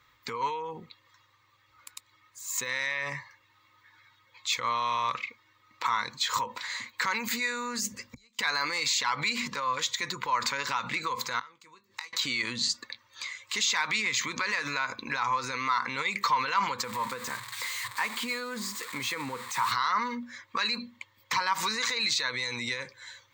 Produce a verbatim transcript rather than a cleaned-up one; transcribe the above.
دو سه چهار پنج. خب confused یک کلمه شبیه داشت که تو پارت های قبلی گفتم که بود accused که شبیهش بود ولی از لحاظ معنایی کاملا متفاوتن. accused میشه متهم ولی تلفظی خیلی شبیه دیگه.